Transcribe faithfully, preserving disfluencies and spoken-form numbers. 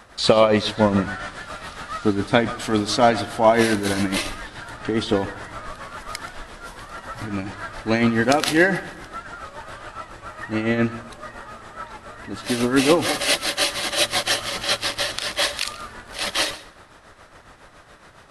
size for me, for the type, for the size of fire that I make. Okay, so I'm gonna lanyard up here, and let's give her a go.